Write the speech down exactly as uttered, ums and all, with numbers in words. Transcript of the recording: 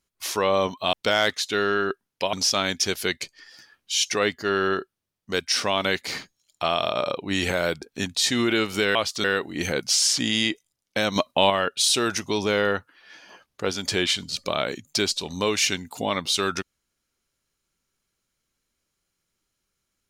from uh, Baxter, Boston Scientific, Stryker, Medtronic. Uh, we had Intuitive there, Boston there. We had C M R Surgical there. Presentations by Distal Motion, Quantum Surgical.